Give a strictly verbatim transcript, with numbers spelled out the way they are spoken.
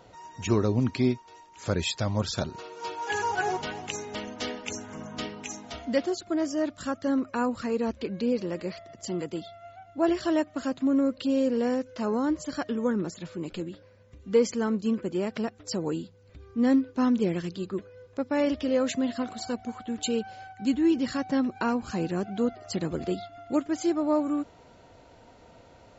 جوړونکي فرشته مرسل. د تاسو په نظر په ختم او خیرات کې ډیر لګښت څنګه دی؟ ولې خلک په ختمونو کې له توان څخه لوړ مصرفونه کوي؟ د اسلام دین په دې اړه څه وایي؟ نن پام دې راغږیږو. په پایل کې یو شمېر خلکو څخه پوښتو چې د دوی د ختم او خیرات دود څه ډول دی. ورپسې به واورو